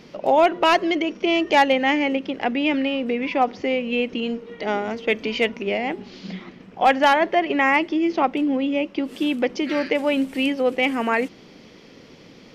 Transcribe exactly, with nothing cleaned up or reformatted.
और बाद में देखते हैं क्या लेना है, लेकिन अभी हमने बेबी शॉप से ये तीन स्वेट टी शर्ट लिया है। और ज़्यादातर इनाया की ही शॉपिंग हुई है, क्योंकि बच्चे जो होते हैं वो इंक्रीज़ होते हैं हमारी